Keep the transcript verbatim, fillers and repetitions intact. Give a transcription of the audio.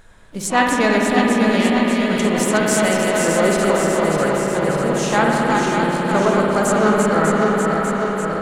They sat together peacefully until the sun sank as the rose-colored forward, and the shouted passion, however pleasant on the earth,